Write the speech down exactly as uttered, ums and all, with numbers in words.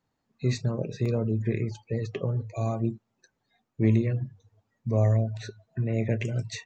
His novel "Zero Degree" is placed on par with William Burroughs' "Naked Lunch".